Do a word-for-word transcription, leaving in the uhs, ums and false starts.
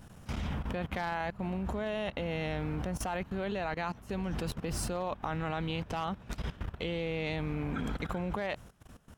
perché comunque eh, pensare che le ragazze molto spesso hanno la mia età e, e comunque